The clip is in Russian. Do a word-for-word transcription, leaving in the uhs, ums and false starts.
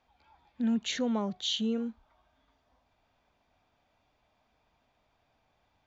Ну че молчим?